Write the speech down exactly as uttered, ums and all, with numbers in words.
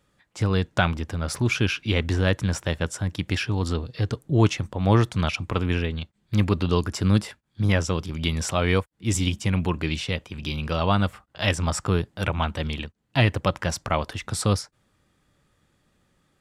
Делай это там, где ты нас слушаешь, и обязательно ставь оценки, пиши отзывы. Это очень поможет в нашем продвижении. Не буду долго тянуть. Меня зовут Евгений Соловьев. Из Екатеринбурга вещает Евгений Голованов, а из Москвы Роман Томилин. А это подкаст право точка сос.